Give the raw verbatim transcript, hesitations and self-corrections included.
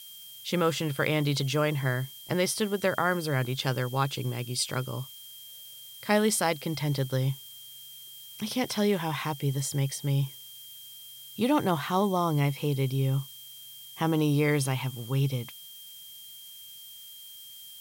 She motioned for Andy to join her, and they stood with their arms around each other watching Maggie struggle. Kylie sighed contentedly. I can't tell you how happy this makes me. You don't know how long I've hated you, how many years I have waited.